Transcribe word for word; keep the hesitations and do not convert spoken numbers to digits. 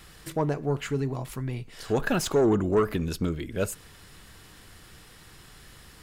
one that works really well for me. So what kind of score would work in this movie? That's